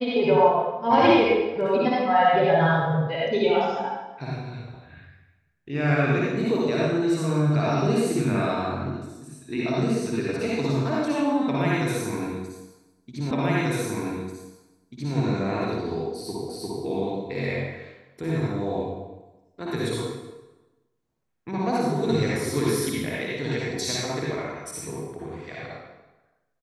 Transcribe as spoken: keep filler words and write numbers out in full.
けど、可愛いけど、痛くは嫌だなと思って逃げました。いやー、ね、猫ってあんなにそのなんかアグレッシブな、アグレッシブっていうか結構その感情をなんか前に出すその生き物、前に出すその生き物なんだなってことをすごく、すごく思って、というのも、なんて言うんでしょう。まあ、まず僕の部屋がすごい好きみたいで、とにかく散らかってるからなんですけど、僕の部屋が。